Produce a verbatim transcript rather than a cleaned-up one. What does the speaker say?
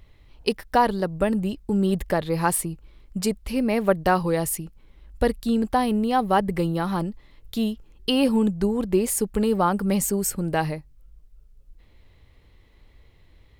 ਇੱਕ ਘਰ ਲੱਭਣ ਦੀ ਉਮੀਦ ਕਰ ਰਿਹਾ ਸੀ ਜਿੱਥੇ ਮੈਂ ਵੱਡਾ ਹੋਇਆ ਸੀ, ਪਰ ਕੀਮਤਾਂ ਇੰਨੀਆਂ ਵਧ ਗਈਆਂ ਹਨ ਕੀ ਇਹ ਹੁਣ ਦੂਰ ਦੇ ਸੁਪਨੇ ਵਾਂਗ ਮਹਿਸੂਸ ਹੁੰਦਾ ਹੈ।